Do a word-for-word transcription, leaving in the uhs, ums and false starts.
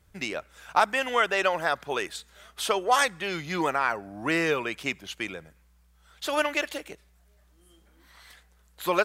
India. I've been where they don't have police. So why do you and I really keep the speed limit? So we don't get a ticket. So let's